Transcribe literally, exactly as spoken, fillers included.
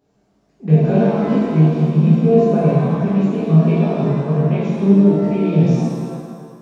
The current market will be influenced by an optimistic market outlook for the next two to three years.